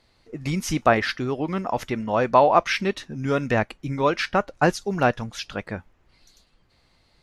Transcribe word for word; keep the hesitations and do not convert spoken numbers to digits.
Dient sie bei Störungen auf dem Neubauabschnitt Nürnberg–Ingolstadt als Umleitungsstrecke.